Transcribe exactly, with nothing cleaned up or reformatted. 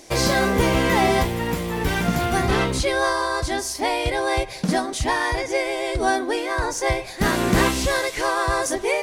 Why don't you all just fade away? Don't try to dig what we all say. I'm not trying to cause a big